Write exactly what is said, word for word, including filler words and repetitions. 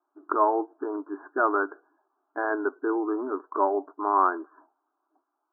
gold being discovered and the building of gold mines.